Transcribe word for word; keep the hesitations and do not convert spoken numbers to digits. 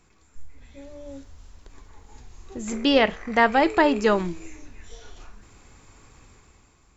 сбер давай пойдем